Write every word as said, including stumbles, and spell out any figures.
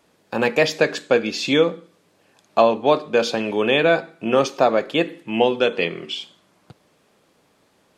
En aquesta expedició, el bot de Sangonera no estava quiet molt de temps.